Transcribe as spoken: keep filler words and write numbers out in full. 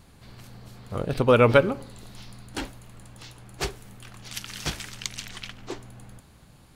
A ver, ¿esto podría romperlo?